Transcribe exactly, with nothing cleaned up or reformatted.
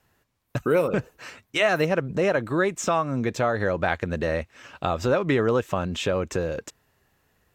Really? Yeah, they had a they had a great song on Guitar Hero back in the day. Uh, so that would be a really fun show to, to